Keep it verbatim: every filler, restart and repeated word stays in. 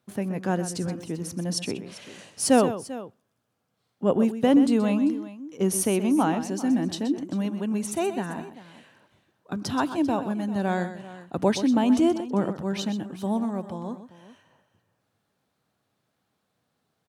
thing that God is doing through this ministry. So, what we've been doing is saving lives, as I mentioned. And we, when we say that, I'm talking about women that are abortion-minded or abortion-vulnerable.